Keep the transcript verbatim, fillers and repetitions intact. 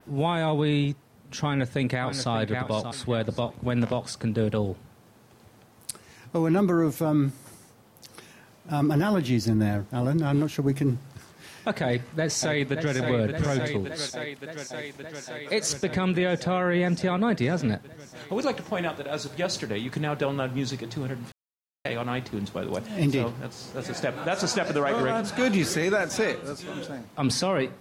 Why are we trying to think outside to think of the outside box, where the bo- when the box can do it all? Oh, a number of um, um, analogies in there, Alan. I'm not sure we can... OK, let's say the let's dreaded say, word, Pro Tools. It's become the Atari M T R ninety, hasn't it? I would like to point out that as of yesterday, you can now download music at two hundred fifty K on iTunes, by the way. Indeed. So that's, that's, a step, that's a step in the right direction. Oh, that's good, you see. That's it. That's what I'm saying. I'm sorry.